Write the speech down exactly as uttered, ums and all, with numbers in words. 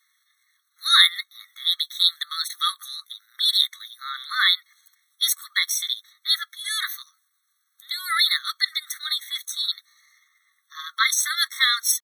One, and they became the most vocal immediately online, is Quebec City. They have a beautiful new arena, opened in twenty fifteen. Uh, by some accounts,